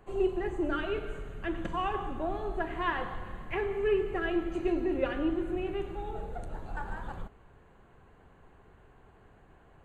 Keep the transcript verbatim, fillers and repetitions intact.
Sleepless nights and heartburns I had every time chicken biryani was made at home.